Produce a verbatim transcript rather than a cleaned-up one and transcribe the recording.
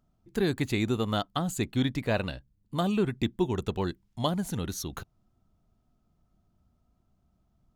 ഇത്രയൊക്കെ ചെയ്തുതന്ന ആ സെക്യൂരിറ്റിക്കാരന് നല്ലൊരു ടിപ്പ് കൊടുത്തപ്പോൾ മനസ്സിനൊരു സുഖം.